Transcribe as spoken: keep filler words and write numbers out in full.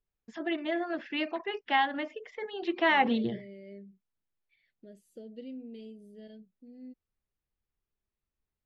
Sobremesa no frio é complicado, mas o que que você me indicaria? É, uma sobremesa. Hum,